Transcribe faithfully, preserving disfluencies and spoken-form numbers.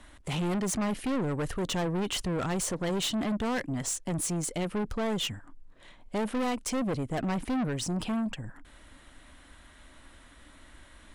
The hand is my feeler with which I reach through isolation and darkness and seize every pleasure, every activity that my fingers encounter.